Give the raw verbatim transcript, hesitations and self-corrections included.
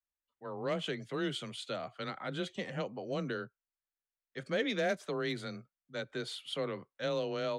we're rushing through some stuff. And I, I just can't help but wonder if maybe that's the reason that this sort of LOL